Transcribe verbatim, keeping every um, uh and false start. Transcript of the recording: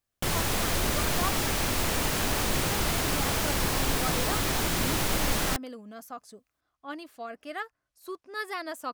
सामेल हुन सक्छु अनि फर्केर सुत्न जान सक्छु।